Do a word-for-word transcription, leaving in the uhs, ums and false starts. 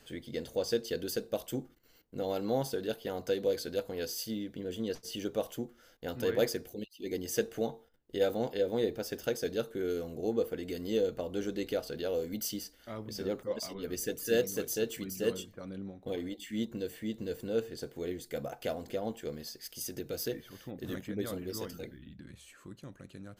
Celui qui gagne trois sets, il y a deux sets partout. Normalement, ça veut dire qu'il y a un tie-break. C'est-à-dire quand il y a six, imagine, il y a six jeux partout. Il y a un tie-break, Oui. c'est le premier qui va gagner sept points. Et avant, et avant il n'y avait pas cette règle, ça veut dire qu'en gros, bah, fallait gagner euh, par deux jeux d'écart, c'est-à-dire euh, huit six. Ah Et oui, c'est-à-dire le d'accord. premier, c'est- Ah il y ouais, avait donc sept ça sept, sept pouvait, ça sept, huit pouvait durer sept, éternellement, ouais, quoi. huit huit, neuf huit, neuf neuf, et ça pouvait aller jusqu'à bah, quarante quarante, tu vois, mais c'est ce qui s'était Et passé. surtout en Et plein depuis, bah, ils cagnard, ont les levé joueurs, cette ils règle. devaient, ils devaient suffoquer en plein cagnard.